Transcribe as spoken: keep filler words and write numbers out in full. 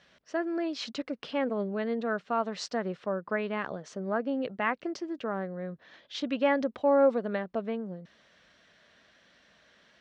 Suddenly, she took a candle and went into her father's study for a great atlas, and lugging it back into the drawing room, she began to pore over the map of England.